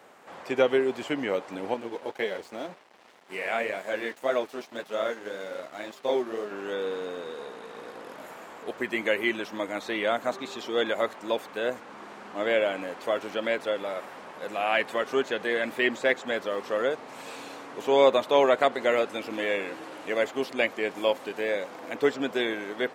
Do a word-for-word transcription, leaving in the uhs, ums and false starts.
Titta vi ute i svimjhöllen och hon okej alltså, nej? Ja, ja, här är två meter, uh, en stor uh, uppbyggningar hill som man kan säga. Kanske inte så väldigt högt loftet. Man är en två meter eller eller nej, två det är en fem sex meter också rätt. Och så den stora campingarhöllen som är jag vet inte hur långt det är loftet. Det är en touch meter